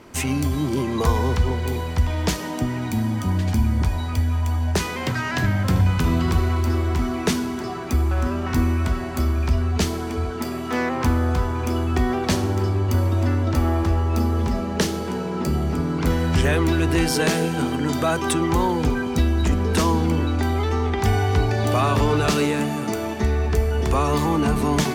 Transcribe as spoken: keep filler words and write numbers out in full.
Finiment. J'aime le désert, le battement du temps, par en arrière, par en avant.